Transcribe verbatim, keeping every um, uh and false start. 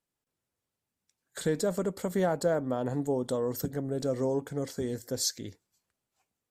Credaf fod y profiadau yma yn hanfodol wrth yn gymryd ar ôl cynorthwyedd dysgu